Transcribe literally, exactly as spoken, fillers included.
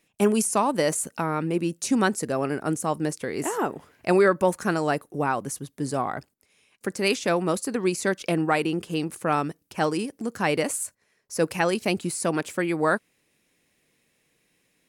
And we saw this um, maybe two months ago on an Unsolved Mysteries. Oh. And we were both kind of like, wow, this was bizarre. For today's show, most of the research and writing came from Kelly Loukaitis. So Kelly, thank you so much for your work.